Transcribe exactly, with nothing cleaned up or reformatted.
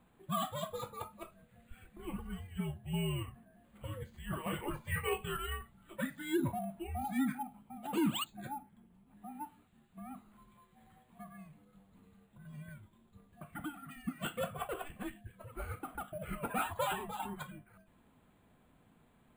Yo, boy. I can see her. I see him out there, dude. I see him. I see him. Oh, shit.